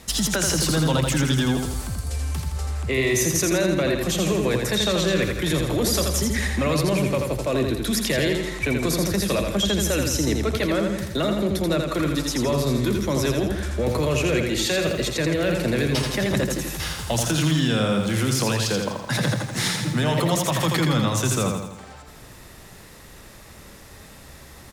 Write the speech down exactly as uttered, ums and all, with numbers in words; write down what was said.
Ce qui se passe cette semaine dans l'actu jeux vidéo. Et cette semaine, bah, les prochains jours vont être très chargés avec plusieurs grosses sorties. Malheureusement, je ne vais pas pouvoir parler de tout ce qui arrive. Je vais me concentrer sur la prochaine salve signée Pokémon, l'incontournable Call of Duty Warzone deux point zéro ou encore un jeu avec des chèvres, et je terminerai avec un événement caritatif. On se réjouit euh, du jeu sur les chèvres. Mais on commence par Pokémon, hein, c'est ça.